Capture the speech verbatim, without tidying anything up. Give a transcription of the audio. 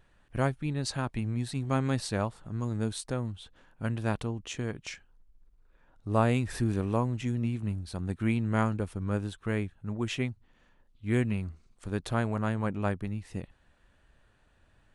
but I've been as happy musing by myself among those stones under that old church, lying through the long June evenings on the green mound of her mother's grave, and wishing, yearning for the time when I might lie beneath it.